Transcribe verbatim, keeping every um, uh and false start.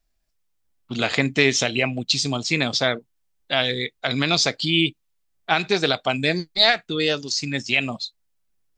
pues la gente salía muchísimo al cine. O sea, eh, al menos aquí, antes de la pandemia, tú veías los cines llenos.